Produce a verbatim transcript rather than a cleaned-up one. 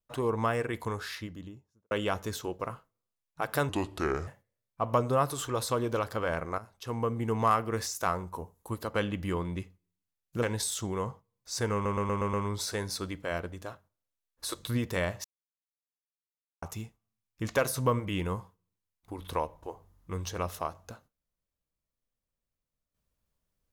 ormai irriconoscibili, sdraiate sopra. Accanto a te, abbandonato sulla soglia della caverna, c'è un bambino magro e stanco, coi capelli biondi. Non c'è nessuno, se non, non, non, non un senso di perdita. Sotto di te, il terzo bambino, purtroppo, non ce l'ha fatta.